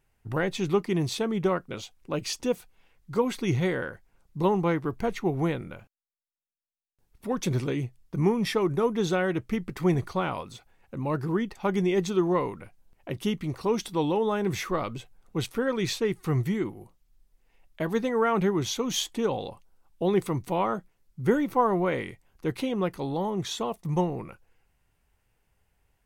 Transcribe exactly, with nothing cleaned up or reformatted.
branches looking in semi-darkness like stiff, ghostly hair blown by a perpetual wind. Fortunately, the moon showed no desire to peep between the clouds, and Marguerite, hugging the edge of the road and keeping close to the low line of shrubs, was fairly safe from view. Everything around her was so still, only from far, very far away, there came like a long, soft moan,